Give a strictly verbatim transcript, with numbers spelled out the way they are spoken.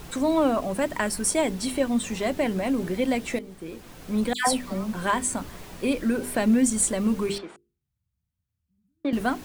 souvent euh, en fait associés à différents sujets pêle-mêle au gré de l'actualité, migration, race et le fameux islamo-gauchisme. deux mille vingt,